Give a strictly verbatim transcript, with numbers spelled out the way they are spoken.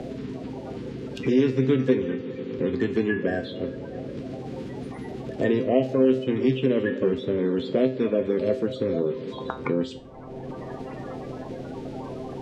He is the good vineyard, or the good vineyard master. And he offers to each and every person, irrespective of their efforts and work,